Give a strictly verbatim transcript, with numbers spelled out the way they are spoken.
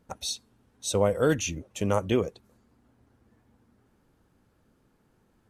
So I urge you to not do it.